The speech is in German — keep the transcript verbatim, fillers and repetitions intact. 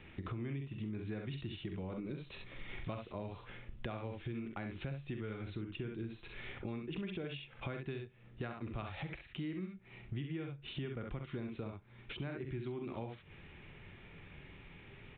Eine Community, die mir sehr wichtig geworden ist, was auch daraufhin ein Festival resultiert ist. Und ich möchte euch heute ja ein paar Hacks geben, wie wir hier bei Podfluencer schnell Episoden auf